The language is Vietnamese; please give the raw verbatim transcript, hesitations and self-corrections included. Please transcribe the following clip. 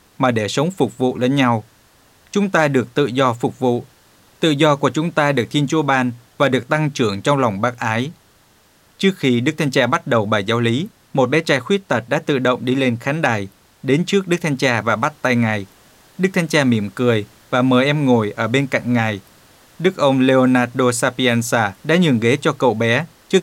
mà để sống phục vụ lẫn nhau. Chúng ta được tự do phục vụ. Tự do của chúng ta được Thiên Chúa ban và được tăng trưởng trong lòng bác ái. Trước khi Đức Thánh Cha bắt đầu bài giáo lý, một bé trai khuyết tật đã tự động đi lên khán đài, đến trước Đức Thánh Cha và bắt tay Ngài. Đức Thánh Cha mỉm cười và mời em ngồi ở bên cạnh Ngài. Đức ông Leonardo Sapienza đã nhường ghế cho cậu bé trước